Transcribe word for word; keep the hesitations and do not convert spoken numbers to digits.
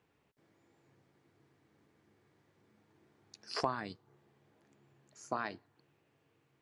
Fine. Fine.